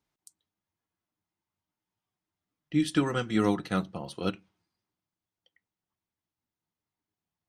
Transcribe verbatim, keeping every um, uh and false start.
Do you still remember your old account's password?